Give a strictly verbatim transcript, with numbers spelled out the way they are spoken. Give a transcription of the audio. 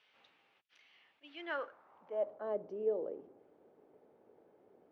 You know, that ideally,